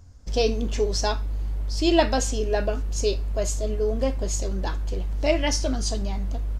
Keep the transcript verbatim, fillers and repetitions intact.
che è inciusa, sillaba sillaba, sì, questa è lunga e questo è un dattile, per il resto non so niente.